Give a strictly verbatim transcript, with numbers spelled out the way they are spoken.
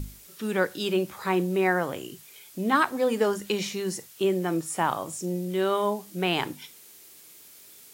food or eating primarily, not really those issues in themselves. No, ma'am.